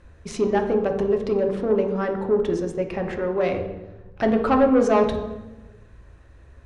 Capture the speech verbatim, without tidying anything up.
You see nothing but the lifting and falling hindquarters as they canter away, and a common result